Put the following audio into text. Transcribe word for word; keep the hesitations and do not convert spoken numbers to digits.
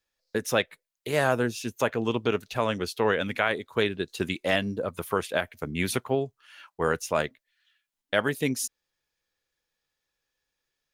it's like, yeah, there's just like a little bit of telling of a story. And the guy equated it to the end of the first act of a musical, where it's like everything's